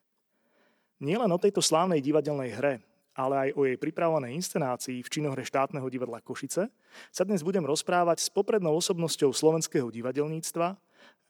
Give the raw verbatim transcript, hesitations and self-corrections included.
Nielen o tejto slávnej divadelnej hre, ale aj o jej pripravovanej inscenácii v činohre Štátneho divadla Košice sa dnes budem rozprávať s poprednou osobnosťou slovenského divadelníctva,